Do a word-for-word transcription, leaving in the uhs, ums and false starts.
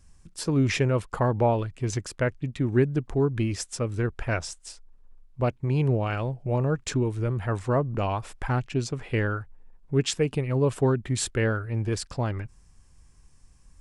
solution of carbolic is expected to rid the poor beasts of their pests, but meanwhile one or two of them have rubbed off patches of hair which they can ill afford to spare in this climate.